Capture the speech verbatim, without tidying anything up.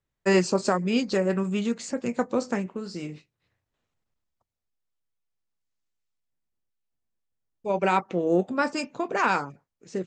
É, social media é no vídeo que você tem que apostar, inclusive. Cobrar pouco, mas tem que cobrar. Você